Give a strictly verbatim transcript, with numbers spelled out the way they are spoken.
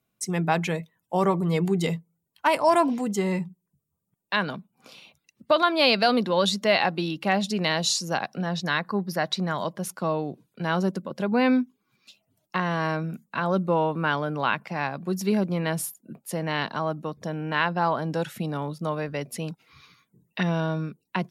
musíme bať, že o rok nebude. Aj o rok bude. Áno. Podľa mňa je veľmi dôležité, aby každý náš, náš nákup začínal otázkou, naozaj to potrebujem? A, alebo ma len láka buď zvýhodnená cena, alebo ten nával endorfínov z novej veci. Um, a